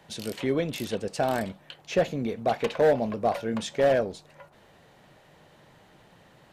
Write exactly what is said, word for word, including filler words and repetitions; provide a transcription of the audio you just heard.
of a few inches at a time, checking it back at home on the bathroom scales.